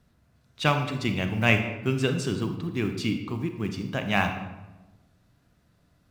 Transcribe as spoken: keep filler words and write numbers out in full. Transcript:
Trong chương trình ngày hôm nay, hướng dẫn sử dụng thuốc điều trị covid mười chín tại nhà.